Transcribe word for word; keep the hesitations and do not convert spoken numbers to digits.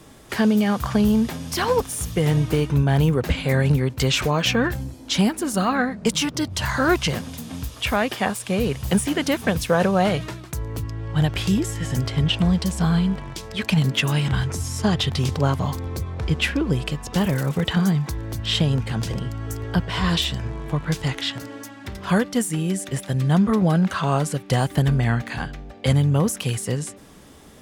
Coming out clean? Don't spend big money repairing your dishwasher. Chances are it's your detergent. Try Cascade and see the difference right away. When a piece is intentionally designed, you can enjoy it on such a deep level. It truly gets better over time. Shane Company, a passion for perfection. Heart disease is the number one cause of death in America, and in most cases,